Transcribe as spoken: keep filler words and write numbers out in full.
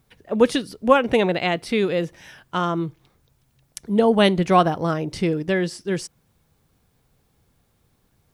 Which is one thing I'm going to add too is um, know when to draw that line too. There's there's